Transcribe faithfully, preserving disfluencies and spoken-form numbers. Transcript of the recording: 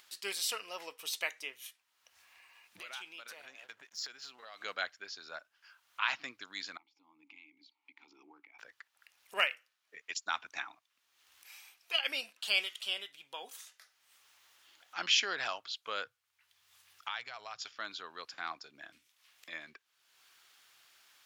there's a certain level of perspective that but you I, need to think, have. So this is where I'll go back to this, is that I think the reason I'm still in the game is because of the work ethic. Right. It's not the talent. I mean, can it can it be both? I'm sure it helps, but I got lots of friends who are real talented, man. And